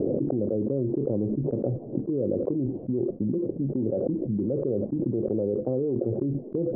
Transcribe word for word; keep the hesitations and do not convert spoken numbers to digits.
qui par aussi sa participé à la commission lexicographique de mathématiques dont on avait parlé au conseil scientifique.